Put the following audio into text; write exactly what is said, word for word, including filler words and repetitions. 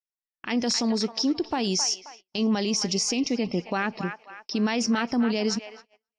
Ainda somos o quinto país, em uma lista de cento e oitenta e quatro, que mais mata mulheres no mundo.